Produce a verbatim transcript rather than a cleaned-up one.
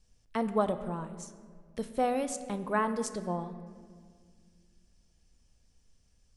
And what a prize! The fairest and grandest of all.